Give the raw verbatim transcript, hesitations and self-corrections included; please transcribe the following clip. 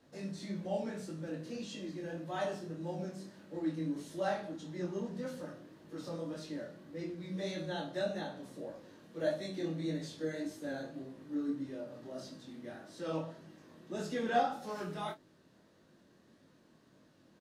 into moments of meditation. He's going to invite us into moments where we can reflect, which will be a little different for some of us here. Maybe we may have not done that before, but I think it'll be an experience that will really be a, a blessing to you guys. So let's give it up for Doctor